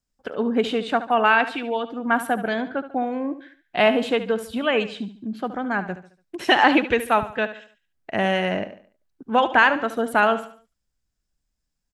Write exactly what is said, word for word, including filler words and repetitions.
o recheio de chocolate e o outro massa branca com é, recheio de doce de leite. Não sobrou nada. Aí o pessoal fica. é, voltaram para suas salas.